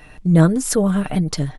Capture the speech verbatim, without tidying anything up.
None saw her enter.